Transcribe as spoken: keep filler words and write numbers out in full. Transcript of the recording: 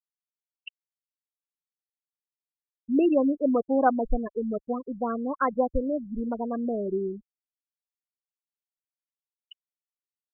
Milioni imwe kura magana imwe kwa ithano anja ati ni ngiri magana meri.